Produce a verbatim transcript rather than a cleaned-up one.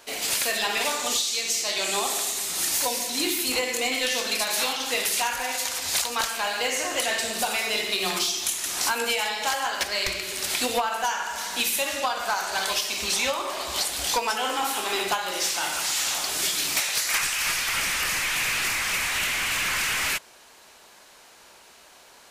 Per la meva consciència i honor, complir fidelment les obligacions del càrrec com a alcaldessa de l'Ajuntament del Pinós, amb lleialtat al rei i guardar i fer guardar la Constitució com a norma fonamental de l'Estat.